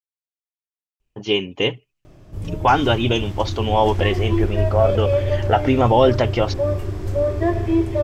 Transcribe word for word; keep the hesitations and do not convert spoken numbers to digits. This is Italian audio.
gente che quando arriva in un posto nuovo, per esempio, mi ricordo la prima volta che ho